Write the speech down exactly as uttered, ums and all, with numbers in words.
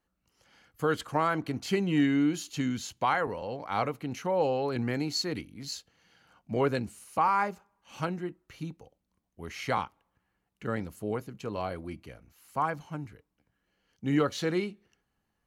First, crime continues to spiral out of control in many cities. More than five hundred people were shot during the fourth of July weekend. five hundred. New York City,